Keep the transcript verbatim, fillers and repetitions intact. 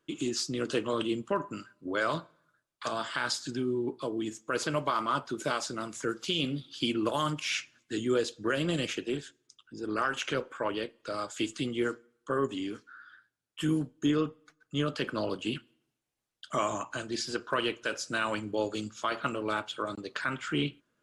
is neurotechnology important? Well, uh, has to do uh, with President Obama, two thousand thirteen. He launched the U S Brain Initiative. It's a large-scale project, uh, fifteen-year purview, to build neurotechnology. Uh, and this is a project that's now involving five hundred labs around the country.